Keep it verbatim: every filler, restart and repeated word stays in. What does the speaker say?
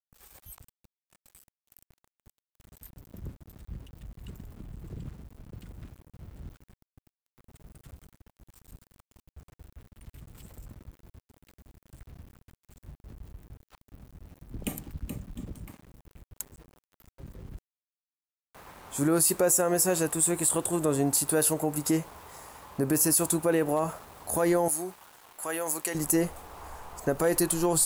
Je voulais aussi passer un message à tous ceux qui se retrouvent dans une situation compliquée. Ne baissez surtout pas les bras. Croyez en vous. Croyez en vos qualités. Ce n'a pas été toujours